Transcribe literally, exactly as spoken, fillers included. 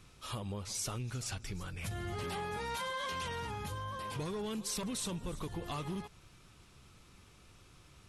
हम सांग साथी माने भगवान सबु संपर्क को आगु